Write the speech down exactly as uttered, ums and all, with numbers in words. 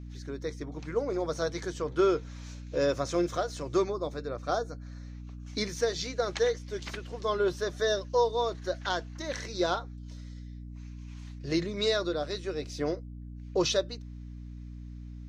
puisque le texte est beaucoup plus long, mais nous on va s'arrêter que sur deux, euh, enfin sur une phrase, sur deux mots en fait de la phrase. Il s'agit d'un texte qui se trouve dans le Sefer Oroth à Techia, les lumières de la résurrection, au chapitre